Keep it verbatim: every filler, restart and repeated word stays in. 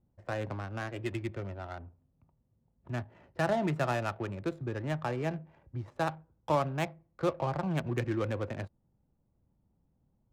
Kayak kemana kayak gitu-gitu misalkan. Nah, cara yang bisa kalian lakuin itu sebenarnya kalian bisa connect ke orang yang udah duluan dapetin es